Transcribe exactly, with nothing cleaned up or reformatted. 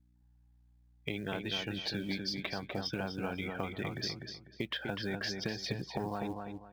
In addition to its campus library holdings, it has extensive online